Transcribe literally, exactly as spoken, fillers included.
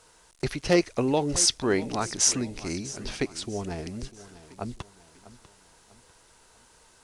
If you take a long spring like a slinky and fix one end and